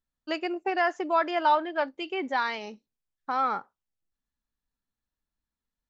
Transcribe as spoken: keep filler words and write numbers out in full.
लेकिन फिर ऐसी बॉडी अलाउ नहीं करती कि जाएं। हाँ।